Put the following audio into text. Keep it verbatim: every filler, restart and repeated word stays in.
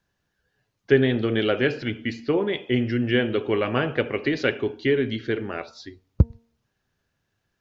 Tenendo nella destra il pistone e ingiungendo con la manca protesa al cocchiere di fermarsi.